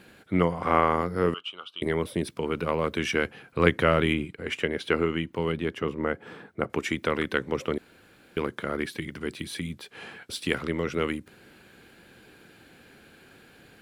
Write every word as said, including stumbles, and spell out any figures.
No a väčšina z tých nemocníc povedala, že lekári ešte nesťahujú výpovede, čo sme napočítali, tak možno lekári z tých dvetisíc stiahli možno výpovede.